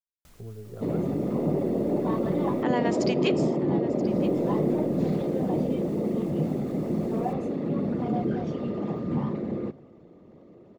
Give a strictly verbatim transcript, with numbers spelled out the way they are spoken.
¿Cómo les llamas? ¿A la gastritis? ¿A la gastritis?